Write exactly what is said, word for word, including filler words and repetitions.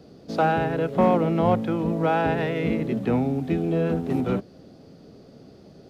Side for an auto ride, it don't do nothing but